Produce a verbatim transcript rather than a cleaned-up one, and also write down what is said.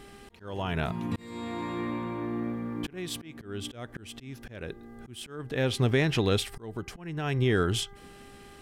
Carolina. Today's speaker is Doctor Steve Pettit, who served as an evangelist for over twenty-nine years